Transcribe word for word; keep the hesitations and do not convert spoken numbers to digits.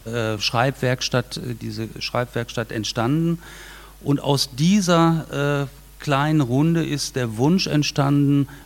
äh, Schreibwerkstatt, diese Schreibwerkstatt entstanden. Und aus dieser äh, kleinen Runde ist der Wunsch entstanden,